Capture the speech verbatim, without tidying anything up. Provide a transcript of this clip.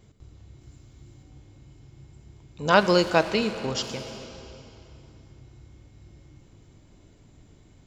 Наглые коты и кошки.